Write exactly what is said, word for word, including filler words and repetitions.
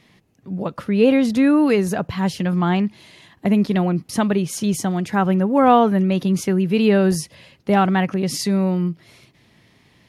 what creators do is a passion of mine. I think, you know, when somebody sees someone traveling the world and making silly videos, they automatically assume